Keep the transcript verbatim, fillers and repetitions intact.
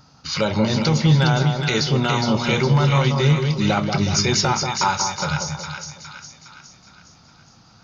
Fragmento final es una mujer humanoide, la princesa Astra.